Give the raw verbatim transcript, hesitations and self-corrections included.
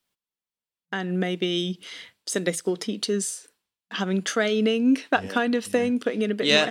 and maybe Sunday school teachers having training, that yeah, kind of thing, yeah. putting in a bit yeah. more